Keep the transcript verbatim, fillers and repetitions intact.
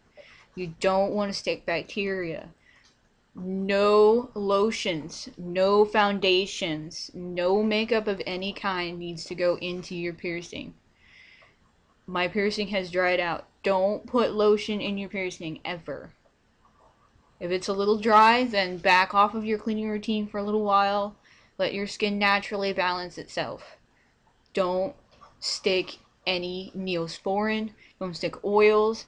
You don't want to stick bacteria. No lotions, no foundations, no makeup of any kind needs to go into your piercing. My piercing has dried out. Don't put lotion in your piercing ever. If it's a little dry, then back off of your cleaning routine for a little while. Let your skin naturally balance itself. Don't stick any Neosporin. Don't stick oils.